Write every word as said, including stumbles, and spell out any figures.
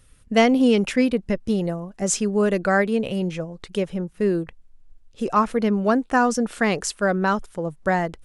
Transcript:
Then he entreated Peppino, as he would a guardian angel, to give him food. He offered him one thousand francs for a mouthful of bread,